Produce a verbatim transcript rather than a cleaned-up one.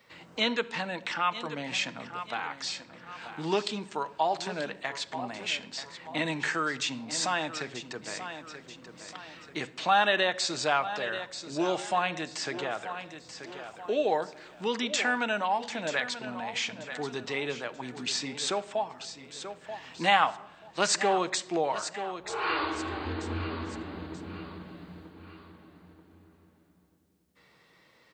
Independent confirmation of the facts, looking for alternate explanations, and encouraging scientific debate. If Planet X is out there, we'll find it together. Or we'll determine an alternate explanation for the data that we've received so far. Now, let's go explore.